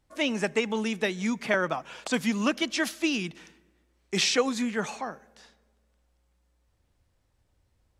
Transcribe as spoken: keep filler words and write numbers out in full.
things that they believe that you care about. So if you look at your feed, it shows you your heart.